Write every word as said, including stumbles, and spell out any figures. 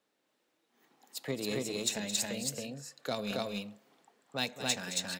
It's pretty, it's pretty easy to change, change things. things. Go in, go in, make the make change. The change.